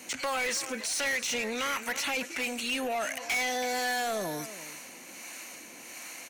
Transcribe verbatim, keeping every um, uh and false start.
Boys for searching, not for typing U R Ls.